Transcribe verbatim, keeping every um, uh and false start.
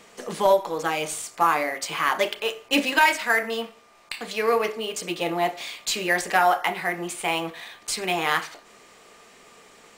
vocals I aspire to have. Like, if you guys heard me, if you were with me to begin with two years ago and heard me sing two and a half